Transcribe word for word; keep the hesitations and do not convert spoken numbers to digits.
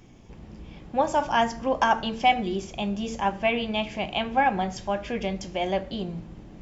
Most of us grew up in families and these are very natural environments for children to develop in